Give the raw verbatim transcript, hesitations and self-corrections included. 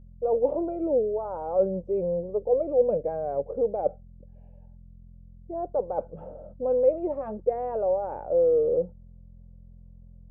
เราก็ไม่รู้อ่ะเอาจริงๆเราก็ไม่รู้เหมือนกันคือแบบเนี่ยแต่แบบมันไม่มีทางแก้แล้วอ่ะเออ